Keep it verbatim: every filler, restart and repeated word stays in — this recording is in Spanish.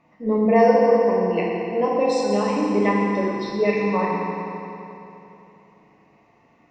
Nombrado por Camila, una personaje de la mitología romana.